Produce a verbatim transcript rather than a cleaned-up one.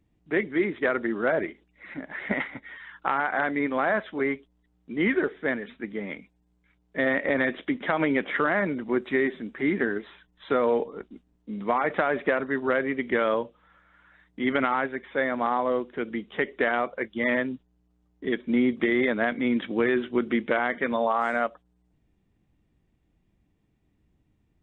Big V's got to be ready. I, I mean, last week, neither finished the game. And, and it's becoming a trend with Jason Peters. So Vaitai's got to be ready to go. Even Isaac Seumalo could be kicked out again if need be, and that means Wiz would be back in the lineup.